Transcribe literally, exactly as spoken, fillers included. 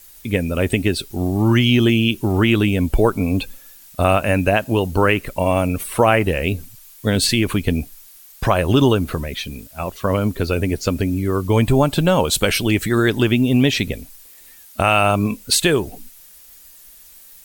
again, that I think is really, really important, uh, and that will break on Friday. We're going to see if we can pry a little information out from him, because I think it's something you're going to want to know, especially if you're living in Michigan. Um, Stu,